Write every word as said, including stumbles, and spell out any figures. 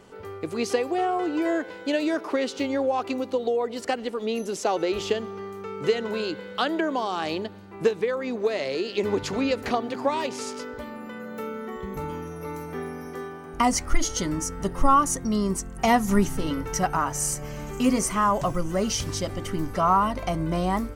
If we say, well, you're, you know, you're a Christian, you're walking with the Lord, you just got a different means of salvation, then we undermine the very way in which we have come to Christ. As Christians, the cross means everything to us. It is how a relationship between God and man